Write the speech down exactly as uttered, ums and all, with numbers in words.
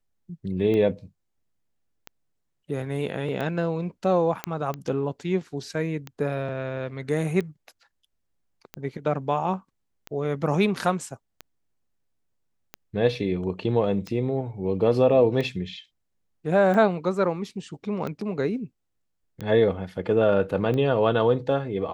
ليه يا ابني؟ يعني يعني انا وانت واحمد عبد اللطيف وسيد آه، مجاهد. دي كده اربعة. وابراهيم خمسة. ماشي، وكيمو انتيمو وجزرة ومشمش. يا مجزر ومش مش وكيم وانتمو جايين. ايوه، فكده تمانية وانا وانت يبقى